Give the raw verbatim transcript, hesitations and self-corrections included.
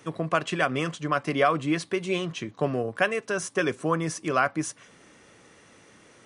no compartilhamento de material de expediente, como canetas, telefones e lápis,